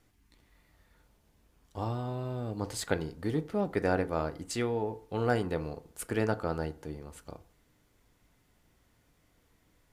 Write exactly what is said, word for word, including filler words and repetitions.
ああ、まあ確かにグループワークであれば一応オンラインでも作れなくはないと言いますか。